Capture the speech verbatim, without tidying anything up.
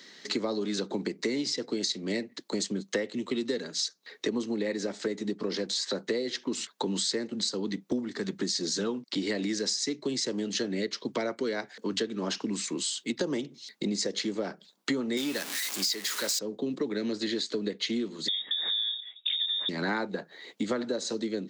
que valoriza competência, conhecimento, conhecimento técnico e liderança. Temos mulheres à frente de projetos estratégicos, como o Centro de Saúde Pública de Precisão, que realiza sequenciamento genético para apoiar o diagnóstico do SUS. E também iniciativa pioneira em certificação com programas de gestão de ativos, e validação de inventário.